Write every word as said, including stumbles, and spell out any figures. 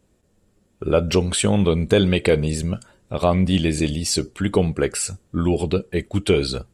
L'adjonction d'un tel mécanisme rendit les hélices plus complexes, lourdes et coûteuses.